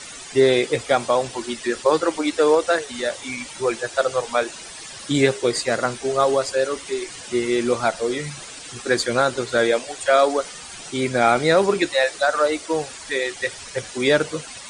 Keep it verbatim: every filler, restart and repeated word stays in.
de escampaba un poquito y después otro poquito de gotas y ya y volvió a estar normal. Y después se arrancó un aguacero que, que los arroyos impresionantes, o sea, había mucha agua y me daba miedo porque tenía el carro ahí con, de, de, descubierto